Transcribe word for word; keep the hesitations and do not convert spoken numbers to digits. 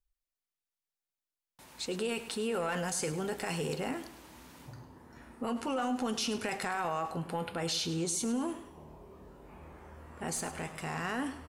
Cheguei aqui, ó, na segunda carreira. Vamos pular um pontinho pra cá, ó, com ponto baixíssimo. Passar pra cá.